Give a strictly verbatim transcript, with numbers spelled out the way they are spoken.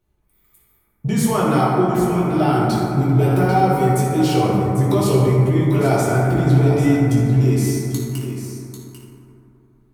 Dis one na open land with better ventilation because of the green grass and trees wey dey the place.